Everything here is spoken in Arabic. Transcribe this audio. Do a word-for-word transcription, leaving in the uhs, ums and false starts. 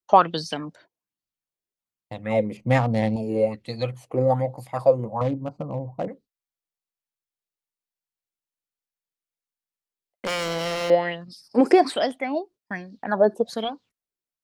شعور بالذنب. تمام، اشمعنى يعني تقدري تذكري لنا موقف حصل من قريب مثلًا أو حاجة؟ آآ ممكن سؤال تاني؟ عشان أنا بانسى بسرعة.